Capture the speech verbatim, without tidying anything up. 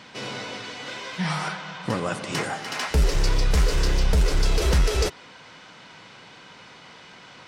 We're left here.